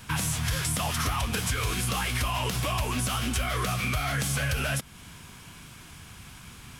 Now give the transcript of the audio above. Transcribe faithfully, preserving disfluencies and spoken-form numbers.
Salt crown the dunes like old bones under a merciless